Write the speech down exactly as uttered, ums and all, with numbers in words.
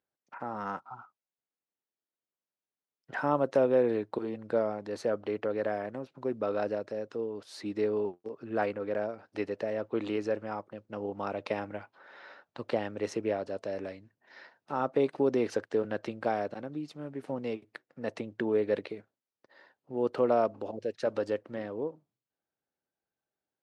हाँ। हाँ, मतलब अगर कोई इनका जैसे अपडेट वगैरह आया ना, उसमें कोई बग आ जाता है तो सीधे वो लाइन वगैरह दे देता है, या कोई लेज़र में आपने अपना वो मारा कैमरा, तो कैमरे से भी आ जाता है लाइन। आप एक वो देख सकते हो, नथिंग का आया था ना बीच में अभी फ़ोन, एक नथिंग टू ए करके, वो थोड़ा बहुत अच्छा बजट में है वो।